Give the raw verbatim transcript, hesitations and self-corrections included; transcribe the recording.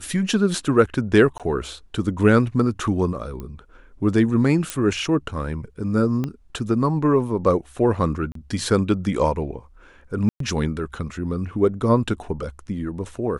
fugitives directed their course to the Grand Manitoulin Island, where they remained for a short time, and then, to the number of about four hundred, descended the Ottawa, and joined their countrymen who had gone to Quebec the year before.